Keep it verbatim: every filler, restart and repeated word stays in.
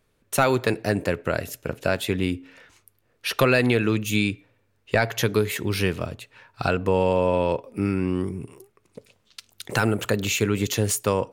cały ten enterprise, prawda? Czyli szkolenie ludzi, jak czegoś używać. Albo mm, tam na przykład dzisiaj ludzie często